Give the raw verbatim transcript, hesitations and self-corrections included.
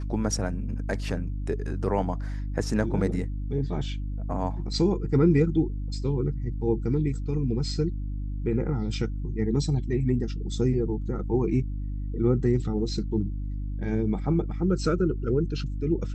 تكون مثلا اكشن، ت- دراما، تحس انها لا لا كوميديا. ما ينفعش. اه. بس هو كمان بياخدوا، اصل هو اقول لك حاجه، هو كمان بيختار الممثل بناء على شكله. يعني مثلا هتلاقي هنيدي عشان قصير وبتاع، فهو ايه، الواد ده ينفع ممثل كوميدي. آه محمد محمد سعد، لو انت شفت له